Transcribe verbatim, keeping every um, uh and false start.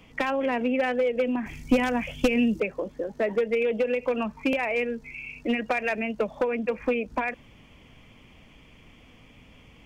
marcado la vida de demasiada gente, José. O sea, yo digo, yo le conocí a él en el Parlamento joven, yo fui parte